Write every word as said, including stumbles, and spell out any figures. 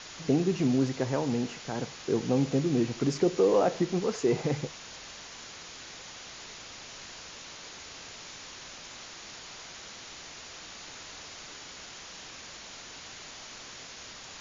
Entendo de música realmente, cara, eu não entendo mesmo, por isso que eu tô aqui com você.